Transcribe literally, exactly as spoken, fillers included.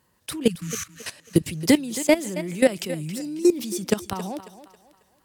tous les douze jours. Depuis deux mille seize, le lieu accueille huit mille visiteurs par an